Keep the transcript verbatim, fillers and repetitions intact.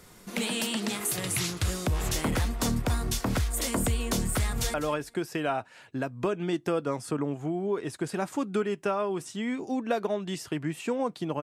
Alors, est-ce que c'est la, la bonne méthode, hein, selon vous? Est-ce que c'est la faute de l'État aussi, ou de la grande distribution qui ne